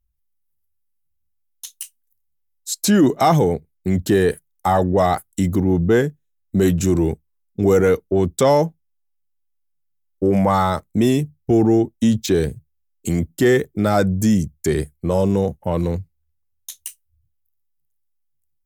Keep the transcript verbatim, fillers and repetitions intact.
Stew ahụ nke agwa igurube mejuru nwere ụtọ umami pụrụ iche nke na-adịte n'ọnụ ọnụ.